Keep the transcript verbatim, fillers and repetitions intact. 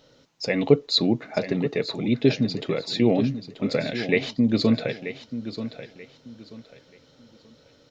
Sein Rückzug hatte mit der politischen Situation und seiner schlechten Gesundheit